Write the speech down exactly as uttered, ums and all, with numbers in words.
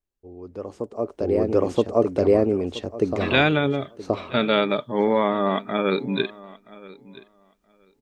ودراسات اكتر يعني من ودراسات شهادة اكتر الجامعة. يعني من شهادة صح. الجامعة. لا لا لا. صح. لا لا لا هو